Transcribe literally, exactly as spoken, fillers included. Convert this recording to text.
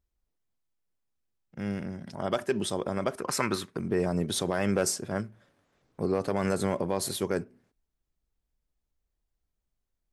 امم انا بكتب بصب... انا بكتب اصلا بص... ب... يعني بصباعين بس، فاهم؟ واللي هو طبعا لازم ابقى باصص وكده.